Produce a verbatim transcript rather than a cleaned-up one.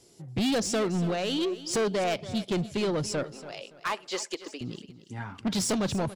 be a certain way so that he can feel a certain way. I just get to be me. Yeah. Which is so much more